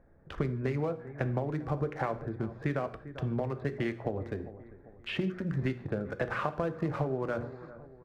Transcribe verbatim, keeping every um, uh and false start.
between NIWA and Māori Public Health has been set up to monitor air quality. Chief Executive at Hapai Te Hauora